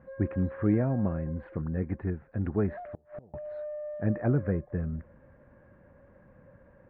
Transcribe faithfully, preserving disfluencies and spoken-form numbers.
we can free our minds from negative and wasteful thoughts and elevate them